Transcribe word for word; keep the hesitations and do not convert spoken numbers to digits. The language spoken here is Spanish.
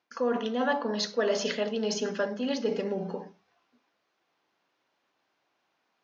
Coordinada con escuelas y jardines infantiles de Temuco.